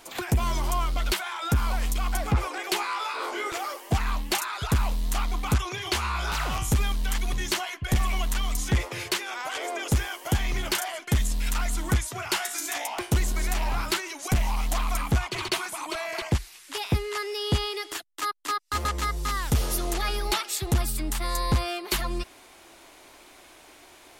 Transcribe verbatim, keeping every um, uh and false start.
Falling hard, about to foul out. Pop a bottle, nigga, wild out. You know, wild, wild out. Pop a bottle, nigga, wild out. Slim thuggin' with these Ray-Bans on my dunk shit. Champagne, still champagne in a bad bitch. Ice a wrist with an ice and neck. Reach me that, I'll leave you wet. Wild out, black in the pussy wet. Getting money ain't a so why you watching, wasting time? Tell me.